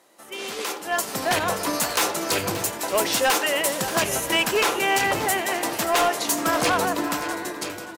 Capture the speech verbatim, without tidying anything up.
تا شب خستگی تاج محل